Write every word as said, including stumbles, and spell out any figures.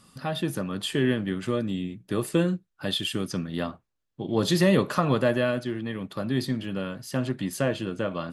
他是怎么确认？比如说你得分，还是说怎么样？我我之前有看过大家就是那种团队性质的，像是比赛似的在玩。